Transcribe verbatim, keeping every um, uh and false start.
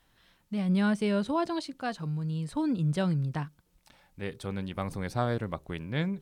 네, 안녕하세요. 소아정신과 전문의 손인정입니다. 네, 저는 이 방송의 사회를 맡고 있는